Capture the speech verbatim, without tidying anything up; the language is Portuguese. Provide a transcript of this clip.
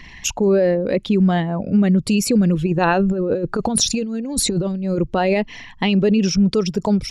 Chegou aqui uma, uma notícia, uma novidade, que consistia no anúncio da União Europeia em banir os motores de